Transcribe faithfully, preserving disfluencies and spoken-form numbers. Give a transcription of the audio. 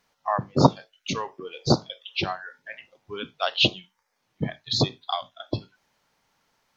Armies had to throw bullets at each other, and if a bullet touched you, you had to sit out until